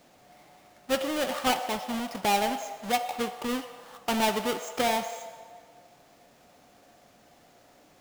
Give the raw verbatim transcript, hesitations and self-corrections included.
making it hard for him to balance, walk quickly, or navigate stairs.